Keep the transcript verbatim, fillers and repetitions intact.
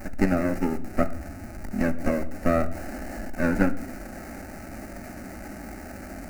markkinaosuutta. Ja tuota, se